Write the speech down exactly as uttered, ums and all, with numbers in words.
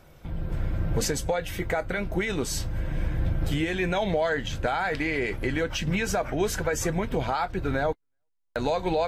Vocês podem ficar tranquilos que ele não morde, tá? Ele, ele otimiza a busca, vai ser muito rápido, né? Logo, logo